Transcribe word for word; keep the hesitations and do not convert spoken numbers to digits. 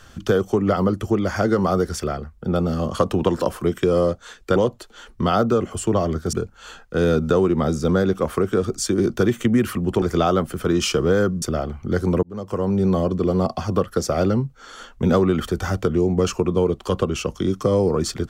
كل عملت كل حاجه ما عدا كاس العالم، ان انا اخدت بطوله افريقيا ثلاث ما عدا الحصول على كاس الدوري مع الزمالك افريقيا. تاريخ كبير في بطوله العالم في فريق الشباب كاس العالم، لكن ربنا كرمني النهارده ان انا احضر كاس عالم من اول الافتتاح حتى اليوم. بشكر دوره قطر الشقيقه ورئيس الاتحاد